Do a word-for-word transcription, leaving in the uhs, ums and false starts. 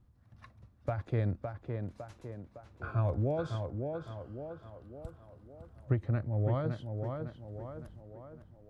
back in, back in, back in, back in. How it was, how it was, how it was, how it was, how it was. Reconnect my wires, reconnect my wires, reconnect my wires, my wires.